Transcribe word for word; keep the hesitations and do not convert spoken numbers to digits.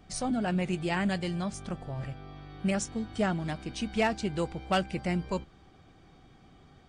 Sono la meridiana del nostro cuore. Ne ascoltiamo una che ci piace dopo qualche tempo.